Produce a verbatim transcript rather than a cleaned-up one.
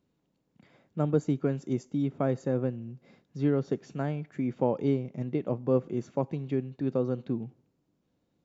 number sequence is T five seven zero six nine three four A and date of birth is fourteen June two thousand two